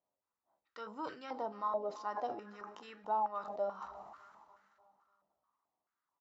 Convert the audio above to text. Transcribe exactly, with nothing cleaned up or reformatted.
The wood near the mouth was flooded with milky brown water.